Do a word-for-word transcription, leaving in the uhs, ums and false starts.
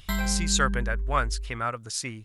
The sea serpent at once came out of the sea,